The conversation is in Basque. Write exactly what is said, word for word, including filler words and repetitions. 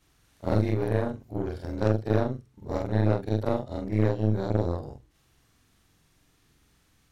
Aldi berean, gure jendartean barne lanketa handia egin beharra dago.